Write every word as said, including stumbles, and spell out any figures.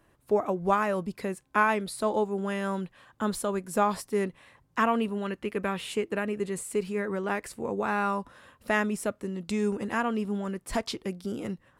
for a while because I'm so overwhelmed. I'm so exhausted. I don't even want to think about shit that I need to just sit here and relax for a while, find me something to do, and I don't even want to touch it again